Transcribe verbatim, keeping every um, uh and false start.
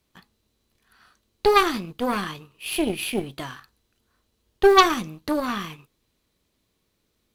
断断续续的，断断